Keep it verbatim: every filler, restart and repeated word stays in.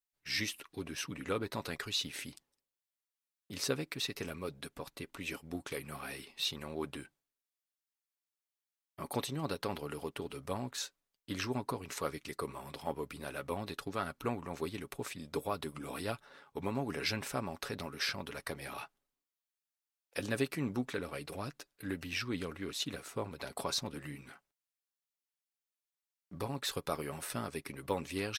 juste au-dessous du lobe étant un crucifix. Il savait que c'était la mode de porter plusieurs boucles à une oreille, sinon aux deux. En continuant d'attendre le retour de Banks, il joua encore une fois avec les commandes, rembobina la bande et trouva un plan où l'on voyait le profil droit de Gloria au moment où la jeune femme entrait dans le champ de la caméra. Elle n'avait qu'une boucle à l'oreille droite, le bijou ayant lui aussi la forme d'un croissant de lune. Banks reparut enfin avec une bande vierge